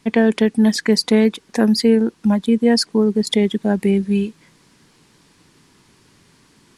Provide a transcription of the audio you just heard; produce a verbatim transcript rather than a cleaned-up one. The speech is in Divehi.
މެޓަލް ޓެޓްނަސްގެ ސްޓޭޖް ތަމްސީލް މަޖީދިޔާ ސްކޫލުގެ ސްޓޭޖުގައި ބޭއްވި